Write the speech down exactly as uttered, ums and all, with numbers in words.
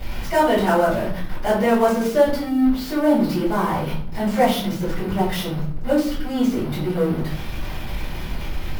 Discovered, however, that there was a certain serenity of eye and freshness of complexion, most pleasing to behold.